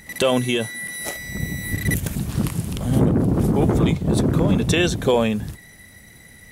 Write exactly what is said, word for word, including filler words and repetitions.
down here. And hopefully it's a coin. It is a coin.